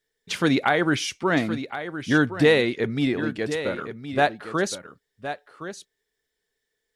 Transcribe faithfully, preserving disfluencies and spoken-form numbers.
for the Irish Spring, for the Irish your Spring, day immediately your gets day better. Immediately that gets crisp, better. That crisp.